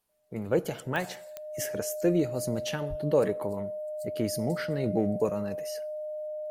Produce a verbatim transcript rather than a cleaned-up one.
Він витяг меч і схрестив його з мечем Тодоріковим, який змушений був боронитися.